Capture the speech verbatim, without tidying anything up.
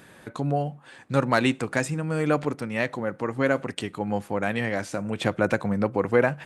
Como normalito, casi no me doy la oportunidad de comer por fuera porque como foráneo se gasta mucha plata comiendo por fuera.